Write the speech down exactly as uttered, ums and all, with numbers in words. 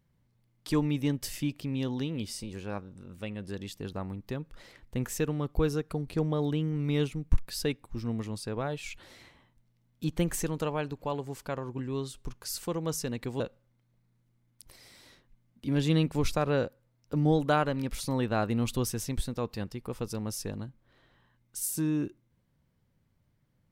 que eu me identifique e me alinhe, e sim, eu já venho a dizer isto desde há muito tempo, tem que ser uma coisa com que eu me alinhe mesmo, porque sei que os números vão ser baixos, e tem que ser um trabalho do qual eu vou ficar orgulhoso, porque se for uma cena que eu vou... Imaginem que vou estar a, a moldar a minha personalidade e não estou a ser cem por cento autêntico a fazer uma cena, se...